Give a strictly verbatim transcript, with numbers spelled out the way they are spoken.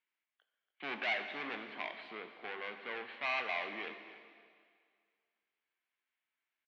布袋猪笼草是婆罗洲沙劳越